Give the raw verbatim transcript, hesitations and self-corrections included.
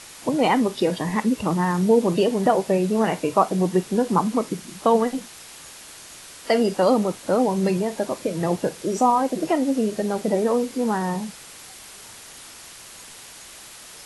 Mỗi người ăn một kiểu, chẳng hạn như kiểu là mua một đĩa bún đậu về nhưng mà lại phải gọi một bịch nước mắm, một bịch tôm ấy. Tại vì tớ ở một tớ ở một mình ấy, tớ có thể nấu kiểu tự do ấy, tớ thích ăn cái gì tớ nấu cái đấy thôi. Nhưng mà